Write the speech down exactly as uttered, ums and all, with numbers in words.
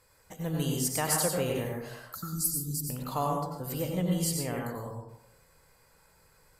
Vietnamese gastarbeiter, has been called the Vietnamese miracle.